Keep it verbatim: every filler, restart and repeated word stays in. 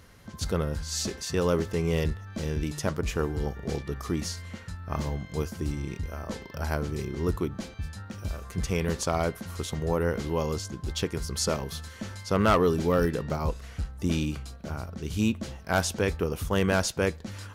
it's gonna seal everything in, and the temperature will, will decrease um, with the, uh, I have a liquid uh, container inside for some water, as well as the, the chickens themselves. So I'm not really worried about the, uh, the heat aspect or the flame aspect.